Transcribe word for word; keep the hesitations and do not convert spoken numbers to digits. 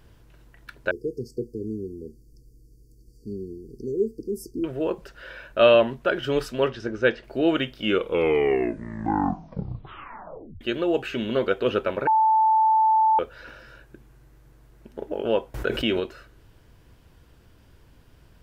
Так, это что-то минимум. Ну, в принципе, вот. Также вы сможете заказать коврики. Ну, в общем, много тоже там. Вот такие вот.